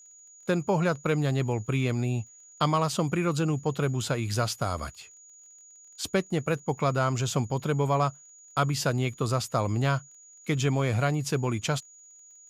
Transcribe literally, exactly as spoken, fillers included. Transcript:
Ten pohľad pre mňa nebol príjemný a mala som prirodzenú potrebu sa ich zastávať. Spätne predpokladám, že som potrebovala, aby sa niekto zastal mňa, keďže moje hranice boli často